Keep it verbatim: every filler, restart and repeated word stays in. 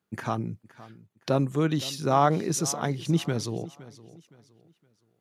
kann, dann würde ich sagen, ist es eigentlich nicht mehr so.